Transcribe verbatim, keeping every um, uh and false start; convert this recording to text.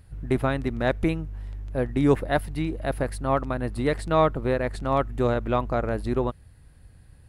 define the mapping D of F G F x not minus ji x not where x not जो है belong कर रहा है zero one